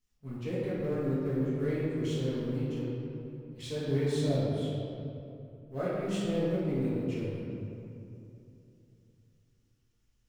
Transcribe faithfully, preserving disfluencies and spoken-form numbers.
When Jacob learned that there was grain for sale in Egypt, he said to his sons, "Why do you stand looking at each other?"